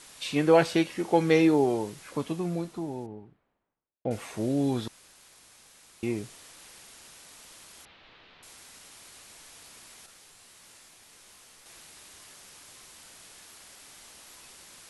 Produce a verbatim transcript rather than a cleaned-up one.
Assistindo, eu achei que ficou meio... Ficou tudo muito confuso. E...